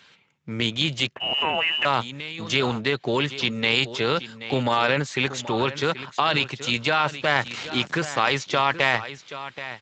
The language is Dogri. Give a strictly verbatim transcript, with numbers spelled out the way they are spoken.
मिगी यकीन जे उंदे कोल चेन्नई च कुमारन सिल्क स्टोर च हर इक चीजा आस्तै इक साइज चार्ट है।